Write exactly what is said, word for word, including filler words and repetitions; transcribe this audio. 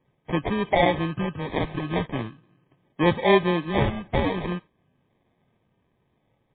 to two thousand people every weekend, with over one thousand